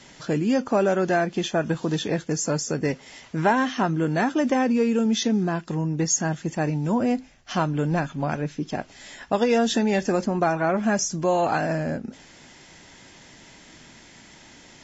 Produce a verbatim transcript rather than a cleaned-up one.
داخلی کالا رو در کشور به خودش اختصاص داده و حمل و نقل دریایی رو میشه مقرون به صرفه ترین نوع حمل و نقل معرفی کرد. آقای هاشمی ارتباطمون برقرار هست با